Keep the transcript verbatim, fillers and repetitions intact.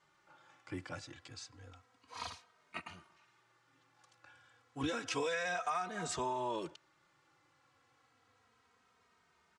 거기까지 읽겠습니다. 우리가 교회 안에서